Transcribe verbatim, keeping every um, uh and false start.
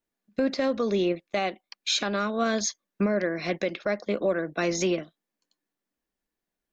Bhutto believed that Shahnawaz's murder had been directly ordered by Zia.